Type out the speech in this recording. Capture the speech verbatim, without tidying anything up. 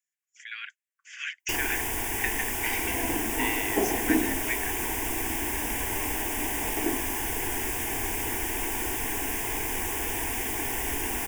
Flor folclore. Eh, se baila en cueca.